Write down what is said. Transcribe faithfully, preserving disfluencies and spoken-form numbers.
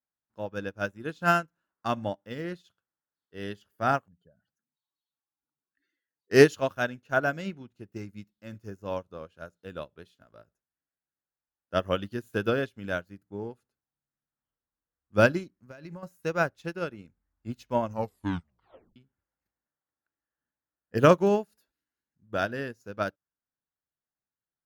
قابل پذیرشند، اما عشق، عشق فرق می‌کرد. عشق آخرین کلمه‌ای بود که دیوید انتظار داشت از الا بشنود. در حالی که صدایش می‌لرزید گفت: ولی ولی ما سه بچه داریم. هیچ به آنها فکر نکردی؟ الا گفت: بله، سه بچه